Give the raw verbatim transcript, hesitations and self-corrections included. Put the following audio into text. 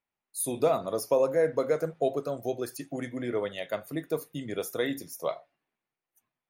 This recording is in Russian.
Судан располагает богатым опытом в области урегулирования конфликтов и миростроительства.